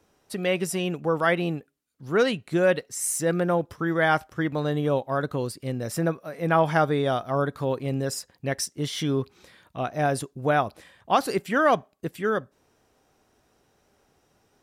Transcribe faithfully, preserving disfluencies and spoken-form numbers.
Magazine were writing really good seminal pre-wrath, premillennial articles in this. And, and I'll have a uh, article in this next issue uh, as well. Also, if you're a if you're a